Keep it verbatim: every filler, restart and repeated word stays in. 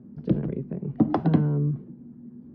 and everything. Um,